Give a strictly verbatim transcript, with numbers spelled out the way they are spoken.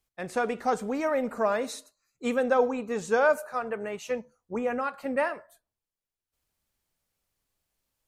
And so because we are in Christ, even though we deserve condemnation, we are not condemned.